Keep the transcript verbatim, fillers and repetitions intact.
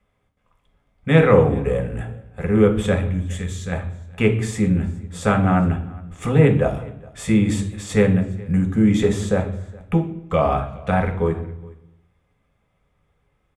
Nerouden ryöpsähdyksessä keksin sanan fleda, siis sen nykyisessä tukkaa tarkoittaa